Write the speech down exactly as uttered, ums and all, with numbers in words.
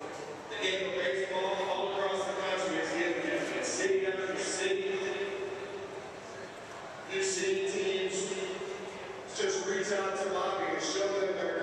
The game of baseball all across the country is getting different. City after city, new city teams just reach out to Bobby and show them their